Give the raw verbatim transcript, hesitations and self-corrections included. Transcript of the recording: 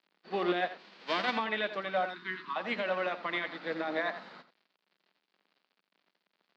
ஊர்ல வட மாநில தொழிலாளர்கள் அதிக அளவுல பணியாற்றிட்டு இருந்தாங்க.